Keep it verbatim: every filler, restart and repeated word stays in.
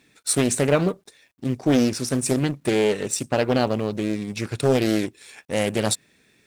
su Instagram, in cui sostanzialmente si paragonavano dei giocatori eh, della